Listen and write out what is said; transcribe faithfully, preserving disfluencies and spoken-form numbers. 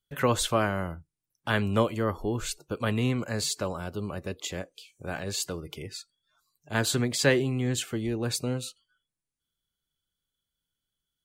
Crossfire, I'm not your host, but my name is still Adam. I did check. That is still the case. I have some exciting news for you listeners.